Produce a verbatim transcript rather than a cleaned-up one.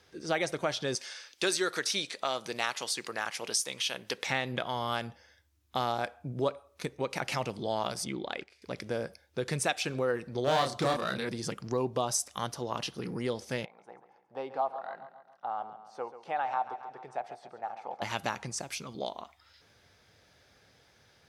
So I guess the question is, does your critique of the natural-supernatural distinction depend on uh, what what account of laws you like? Like the, the conception where the laws govern, they're these like robust, ontologically real things. They, they govern. Um, so can I have the, the conception of supernatural? I have that conception of law.